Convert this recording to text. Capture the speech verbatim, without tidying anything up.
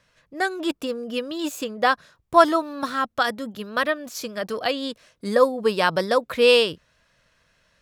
ꯅꯪꯒꯤ ꯇꯤꯝꯒꯤ ꯃꯤꯁꯤꯡꯗ ꯄꯣꯠꯂꯨꯝ ꯍꯥꯞꯄ ꯑꯗꯨꯒꯤ ꯃꯔꯝꯁꯤꯡ ꯑꯗꯨ ꯑꯩ ꯂꯧꯕ ꯌꯥꯕ ꯂꯧꯈ꯭ꯔꯦ꯫